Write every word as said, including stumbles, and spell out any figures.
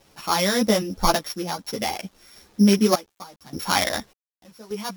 higher than products we have today, maybe like five times higher. And so we have